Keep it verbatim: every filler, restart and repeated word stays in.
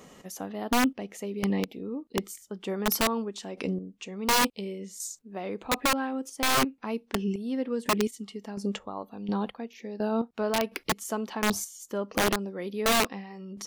besser werden by Xavier Naidoo. It's a German song which, like, in Germany is very popular, I would say. I believe it was released in two thousand twelve. I'm not quite sure though. But like, it's sometimes still played on the radio, and